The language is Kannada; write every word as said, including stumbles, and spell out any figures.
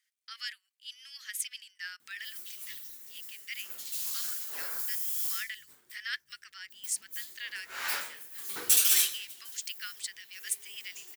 ಅವರು ಇನ್ನೂ ಹಸಿವಿನಿಂದ ಬಳಲುತ್ತಿದ್ದರು, ಏಕೆಂದರೆ ಅವರು ಯಾವುದನ್ನೂ ಮಾಡಲು ಧನಾತ್ಮಕವಾಗಿ ಸ್ವತಂತ್ರರಾಗಿರಲಿಲ್ಲ. ಅವರಿಗೆ ಪೌಷ್ಟಿಕಾಂಶದ ವ್ಯವಸ್ಥೆ ಇರಲಿಲ್ಲ.